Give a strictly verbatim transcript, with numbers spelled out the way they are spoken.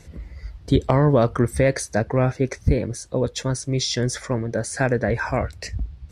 The artwork reflects the graphic themes of transmissions from the Saturday Heart.